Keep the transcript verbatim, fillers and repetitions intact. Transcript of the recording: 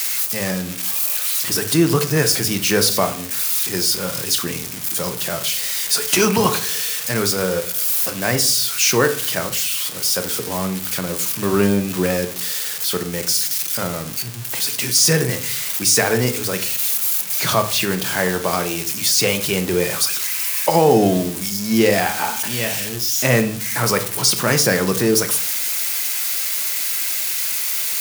And he's like, dude, look at this, because he had just bought his uh, his green velvet couch. He's like, dude, look, and it was a a nice short couch, a seven foot long, kind of maroon red, sort of mixed. Um, he's like, dude, sit in it. We sat in it. It was like cupped your entire body. You sank into it. I was like, oh yeah, yeah. It was... And I was like, what's the price tag? I looked at it. It was like